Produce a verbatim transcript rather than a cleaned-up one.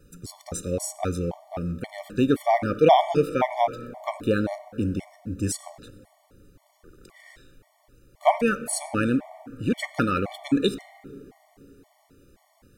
Das aus. Also, wenn ihr Regelfragen habt oder andere Fragen habt, kommt gerne in den Discord. Kommen wir zu meinem YouTube-Kanal. Ich bin echt